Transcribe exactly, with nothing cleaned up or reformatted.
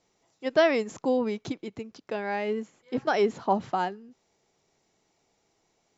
that time in school we keep eating chicken rice if not it's hor fun